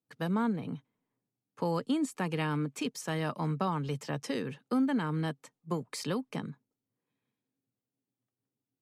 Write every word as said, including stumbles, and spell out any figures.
bokbemanning. På Instagram tipsar jag om barnlitteratur under namnet Boksloken.